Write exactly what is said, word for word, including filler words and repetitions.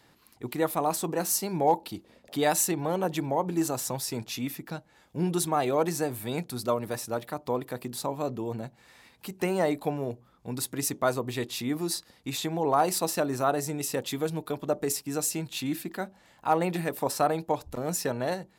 eu queria falar sobre a CEMOC, que é a Semana de Mobilização Científica, um dos maiores eventos da Universidade Católica aqui do Salvador, né? Que tem aí como um dos principais objetivos estimular e socializar as iniciativas no campo da pesquisa científica, além de reforçar a importância, né,